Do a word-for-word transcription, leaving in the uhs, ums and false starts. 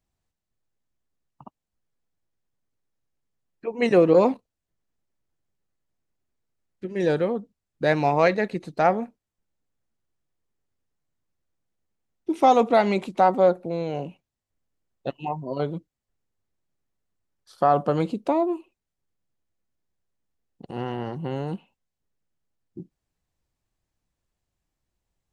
Tu melhorou? Tu melhorou da hemorroida que tu tava? Tu falou pra mim que tava com hemorroida. Fala pra mim que tava. Uhum.